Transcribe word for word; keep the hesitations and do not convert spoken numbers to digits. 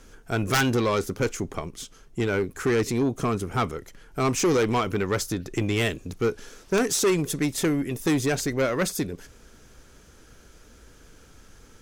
and vandalised the petrol pumps, you know, creating all kinds of havoc. And I'm sure they might have been arrested in the end, but they don't seem to be too enthusiastic about arresting them.